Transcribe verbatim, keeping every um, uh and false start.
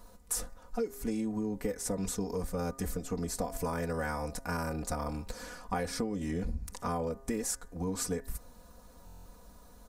hopefully we'll get some sort of uh, difference when we start flying around, and um, I assure you our disc will slip